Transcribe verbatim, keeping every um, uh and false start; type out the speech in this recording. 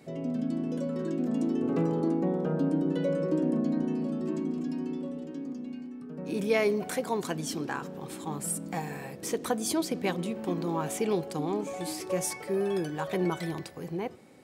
Il y a une très grande tradition de la harpe en France. Euh, cette tradition s'est perdue pendant assez longtemps, jusqu'à ce que la reine Marie-Antoinette